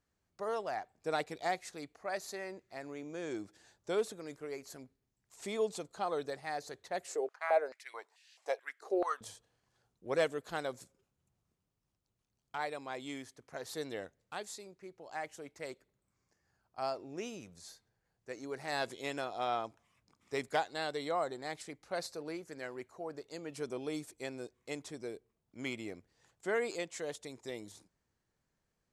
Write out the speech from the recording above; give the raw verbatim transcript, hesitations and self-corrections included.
burlap that I could actually press in and remove. Those are going to create some fields of color that has a textural pattern to it that records whatever kind of item I use to press in there. I've seen people actually take uh, leaves that you would have in a, uh, they've gotten out of their yard and actually press the leaf in there and record the image of the leaf in the, into the medium. Very interesting things.